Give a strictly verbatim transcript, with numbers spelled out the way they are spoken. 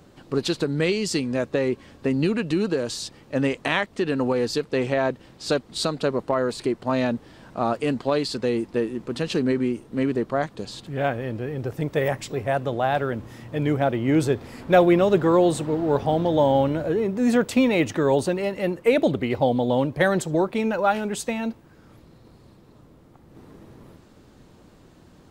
But it's just amazing that they, they knew to do this, and they acted in a way as if they had some type of fire escape plan uh, in place that they, they potentially maybe maybe they practiced. Yeah, and to, and to think they actually had the ladder and, and knew how to use it. Now, we know the girls were home alone. These are teenage girls and, and, and able to be home alone. Parents working, I understand?